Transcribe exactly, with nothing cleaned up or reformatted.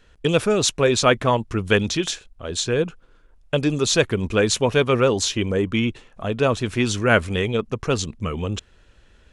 "In the first place, I can't prevent it," I said, "and in the second place, whatever else he may be, I doubt if he's ravening at the present moment."